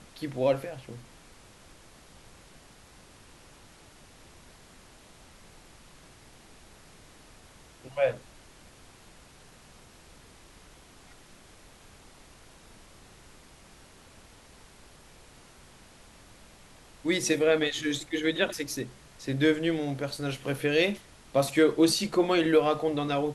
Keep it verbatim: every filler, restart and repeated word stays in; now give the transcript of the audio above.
qui pourra le faire, tu vois. Ouais. Oui, c'est vrai, mais je- ce que je veux dire, c'est que c'est c'est devenu mon personnage préféré parce que aussi comment il le raconte dans Naruto.